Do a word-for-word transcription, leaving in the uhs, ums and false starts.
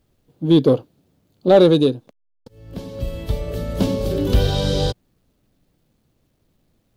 viitor. La revedere!